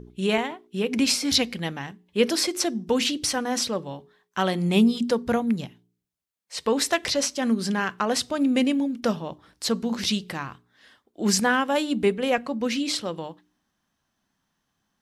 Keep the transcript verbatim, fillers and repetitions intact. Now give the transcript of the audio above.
je, je, když si řekneme, je to sice boží psané slovo, ale není to pro mě. Spousta křesťanů zná alespoň minimum toho, co Bůh říká. Uznávají Bibli jako boží slovo,